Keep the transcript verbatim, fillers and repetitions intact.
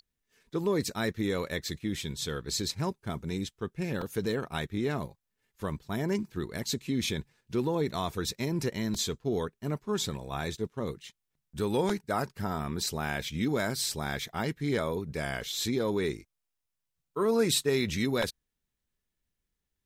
Deloitte's I P O execution services help companies prepare for their I P O. From planning through execution, Deloitte offers end-to-end support and a personalized approach. Deloitte.com slash US slash IPO dash COE. Early stage U S